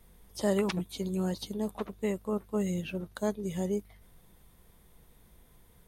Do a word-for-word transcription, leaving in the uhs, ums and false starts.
aracyari umukinnyi wakina ku rwego rwo hejuru kandi hari